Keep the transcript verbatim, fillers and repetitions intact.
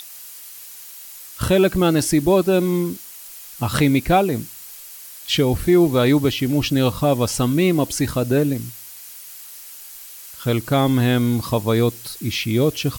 חלק מהנסיבות הם הכימיקלים שהופיעו והיו בשימוש נרחב, הסמים הפסיכדליים. חלקם הם חוויות אישיות שחוויות.